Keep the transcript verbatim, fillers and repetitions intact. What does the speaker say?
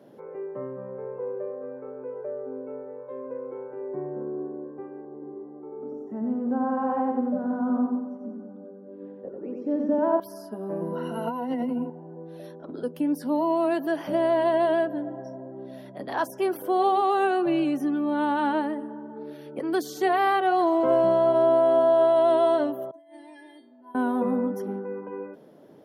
Standing by the mountain that reaches up so high, I'm looking toward the heavens and asking for a reason why. In the shadow of